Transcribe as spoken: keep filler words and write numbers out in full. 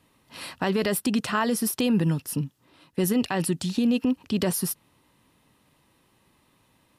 Weil wir das digitale System benutzen. Wir sind also diejenigen, die das System